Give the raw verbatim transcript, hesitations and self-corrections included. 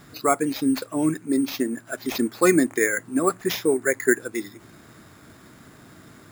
Robinson's own mention of his employment there, no official record of it